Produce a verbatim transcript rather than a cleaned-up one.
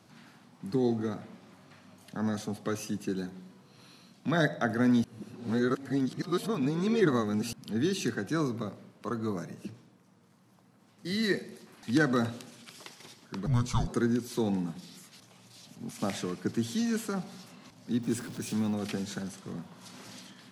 долга о нашем Спасителе. Мы ограничены вещи хотелось бы проговорить. И я бы, как бы начал традиционно с нашего катехизиса епископа Семена Тяньшанского.